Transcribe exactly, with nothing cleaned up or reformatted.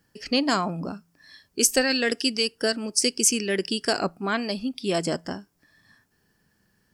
देखने ना आऊँगा। इस तरह लड़की देखकर मुझसे किसी लड़की का अपमान नहीं किया जाता।